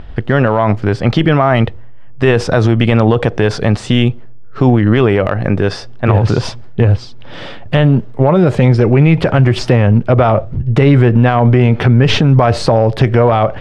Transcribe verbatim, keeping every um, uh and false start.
Like, you're in the wrong for this. And keep in mind this as we begin to look at this and see who we really are in this and yes. all of this. Yes. And one of the things that we need to understand about David now being commissioned by Saul to go out